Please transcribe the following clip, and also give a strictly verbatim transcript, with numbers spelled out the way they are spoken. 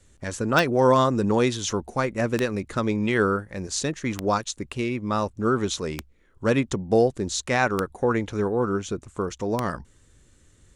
As the night wore on, the noises were quite evidently coming nearer, and the sentries watched the cave mouth nervously, ready to bolt and scatter according to their orders at the first alarm.